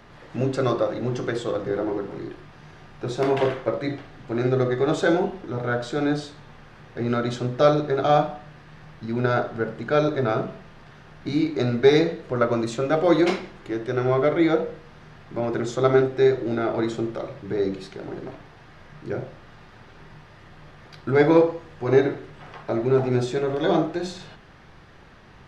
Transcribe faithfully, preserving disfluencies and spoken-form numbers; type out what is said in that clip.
mucha nota y mucho peso al diagrama cuerpo libre. Entonces vamos a partir poniendo lo que conocemos, las reacciones. Hay una horizontal en A y una vertical en A, y en B, por la condición de apoyo que tenemos acá arriba, vamos a tener solamente una horizontal, B X que vamos a llamar, ¿ya? Luego poner algunas dimensiones relevantes.